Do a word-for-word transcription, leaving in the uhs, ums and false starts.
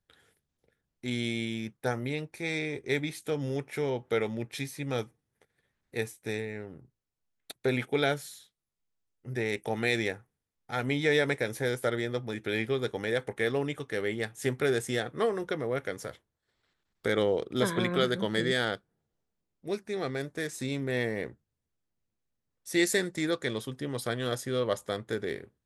Y también que he visto mucho, pero muchísimas, este, películas de comedia. A mí yo ya me cansé de estar viendo muy películas de comedia porque es lo único que veía. Siempre decía, no, nunca me voy a cansar. Pero las Ah, películas de ok. comedia últimamente sí me... Sí he sentido que en los últimos años ha sido bastante de